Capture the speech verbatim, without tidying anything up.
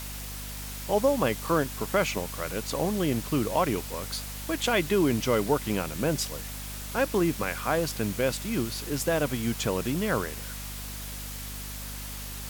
Although my current professional credits only include audiobooks, which I do enjoy working on immensely, I believe my highest and best use is that of a utility narrator.